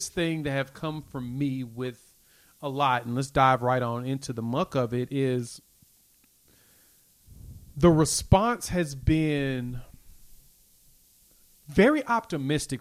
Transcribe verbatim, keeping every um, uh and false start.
thing that have come from me with a lot, and let's dive right on into the muck of it, is the response has been very optimistic